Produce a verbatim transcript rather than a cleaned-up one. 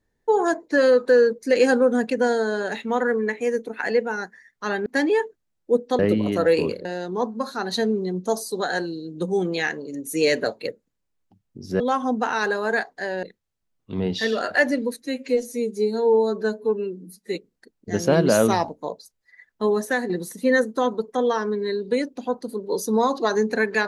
وهتلاقيها لونها كده احمر من ناحية دي، تروح قلبها على التانية، والطل تبقى زي طرية. الفل. آه، مطبخ علشان يمتصوا بقى الدهون يعني الزيادة وكده. زي. طلعهم بقى على ورق. آه، حلو ماشي. أوي. ادي البفتيك يا سيدي، هو ده كل البفتيك. ده يعني سهل مش قوي. صعب خالص. هو سهل، بس في ناس بتقعد بتطلع من البيض تحطه في البقسماط وبعدين ترجع